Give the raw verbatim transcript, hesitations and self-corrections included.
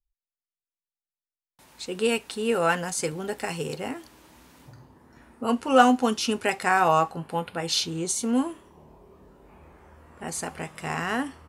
Cheguei aqui, ó, na segunda carreira. Vamos pular um pontinho pra cá, ó, com ponto baixíssimo. Passar pra cá.